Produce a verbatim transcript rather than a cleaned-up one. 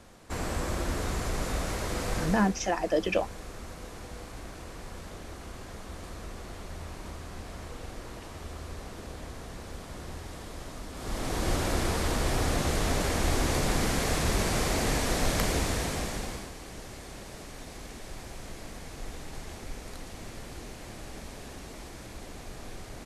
强大起来的这种。